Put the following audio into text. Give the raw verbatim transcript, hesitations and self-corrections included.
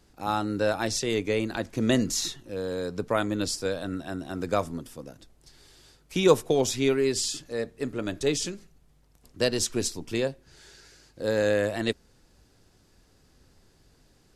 And uh, I say again, I commend uh, the Prime Minister and, and, and the government for that. Key, of course, here is uh, implementation. That is crystal clear. Uh, and if